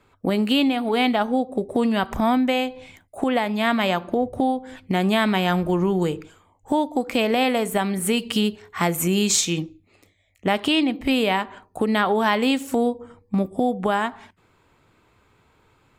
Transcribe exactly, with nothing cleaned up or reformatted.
Wengine huenda huku kunywa pombe, kula nyama ya kuku na nyama ya nguruwe. Huku kelele za mziki haziishi. Lakini pia kuna uhalifu mkubwa